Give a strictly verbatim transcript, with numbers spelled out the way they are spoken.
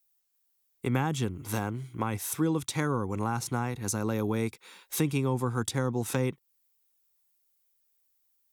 Imagine, then, my thrill of terror when last night, as I lay awake, thinking over her terrible fate,